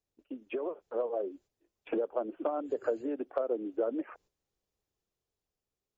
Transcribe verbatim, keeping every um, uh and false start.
جواب راوړي چې افغانستان د قضیې لپاره نظامي